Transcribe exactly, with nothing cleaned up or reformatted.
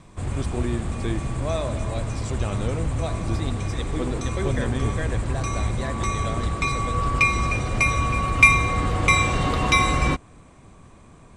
Plus pour les. T'sais... Ouais, ouais, ouais. C'est sûr qu'il y en a, là. Ouais, tu sais, il n'y a pas, pas, pas eu aucun, aucun de plate dans la gang, mais vraiment, il y a plus ça fait.